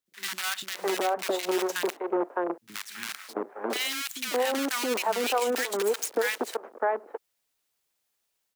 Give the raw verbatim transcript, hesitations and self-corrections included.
and God said we were before their time. And if you haven't already, make sure to subscribe to